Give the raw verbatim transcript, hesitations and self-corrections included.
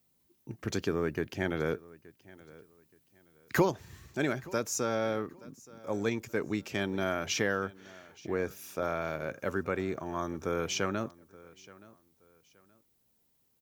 particularly good candidate. Cool. Anyway, that's uh, a link that we can uh, share with uh, everybody on the show note.